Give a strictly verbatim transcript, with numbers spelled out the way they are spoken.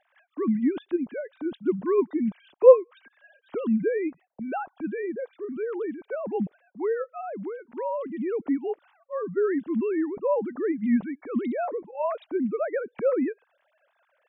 From Houston, Texas, The Broken Spokes. Someday, not today, that's from their latest album, Where I Went Wrong. And you know, people are very familiar with all the great music coming out of Austin, but I gotta tell you,